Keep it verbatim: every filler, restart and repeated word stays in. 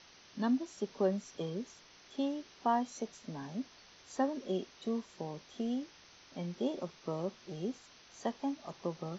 Number sequence is T five six nine seven eight two four T and date of birth is second October